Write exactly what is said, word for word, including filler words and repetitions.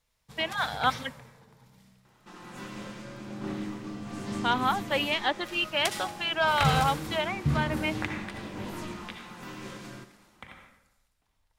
से ना अ, हाँ हाँ सही है। अच्छा ठीक है, तो फिर अ, हम जो है ना इस बारे में